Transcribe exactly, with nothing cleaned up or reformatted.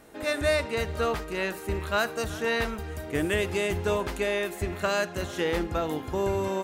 כנגד תוקף שמחת השם, כנגד תוקף שמחת השם ברוך הוא.